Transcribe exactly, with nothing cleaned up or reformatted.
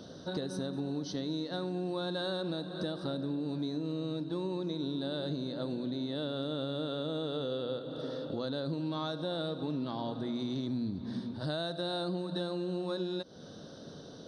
كسبوا شيئا ولا ما اتخذوا من دون الله أولياء ولهم عذاب عظيم. هذا هدى